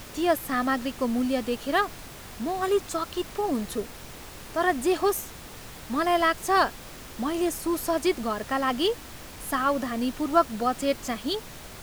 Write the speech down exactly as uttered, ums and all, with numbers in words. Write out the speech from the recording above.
वित्तीय सामग्रीको मूल्य देखेर म अलि चकित पो हुन्छु। तर जे होस्, मलाई लाग्छ मैले सुसज्जित घरका लागि सावधानीपूर्वक बजेट चाहिँ